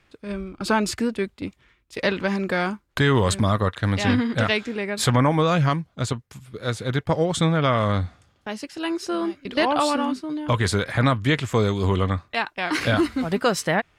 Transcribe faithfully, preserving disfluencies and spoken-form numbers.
Øhm, og så er han skidedygtig til alt, hvad han gør. Det er jo også meget godt, kan man ja, sige. Det er ja. rigtig lækkert. Så hvornår møder I ham? Altså, altså, er det et par år siden, eller... Faktisk ikke så længe siden. Nej, et Lidt år over siden. et år siden, ja. Okay, så han har virkelig fået jer ud af hullerne. Ja. ja. ja. Og det går stærkt.